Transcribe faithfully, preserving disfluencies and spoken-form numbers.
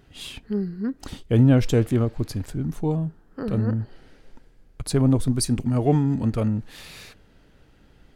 Ich, mhm. Janina stellt wie immer kurz den Film vor. Mhm. Dann erzählen wir noch so ein bisschen drumherum und dann